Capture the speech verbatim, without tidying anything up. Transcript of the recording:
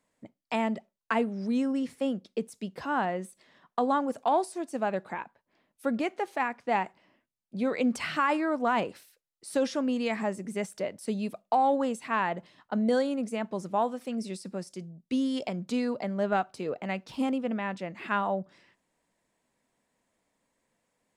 And I really think it's because, along with all sorts of other crap, forget the fact that your entire life, social media has existed. So you've always had a million examples of all the things you're supposed to be and do and live up to. And I can't even imagine how